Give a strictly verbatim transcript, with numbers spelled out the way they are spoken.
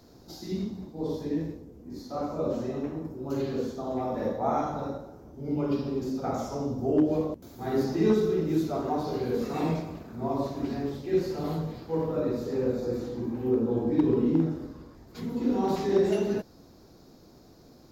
se você está fazendo uma gestão adequada, uma administração boa, mas desde o início da nossa gestão, nós fizemos questão de fortalecer essa estrutura da ouvidoria, e o que nós queremos